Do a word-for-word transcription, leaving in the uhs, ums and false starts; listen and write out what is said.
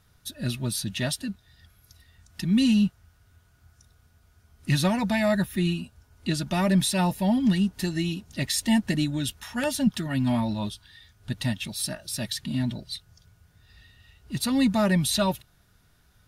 as was suggested. To me, his autobiography is about himself only to the extent that he was present during all those potential sex scandals. It's only about himself